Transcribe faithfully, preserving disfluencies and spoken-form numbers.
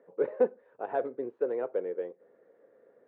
I haven't been setting up anything.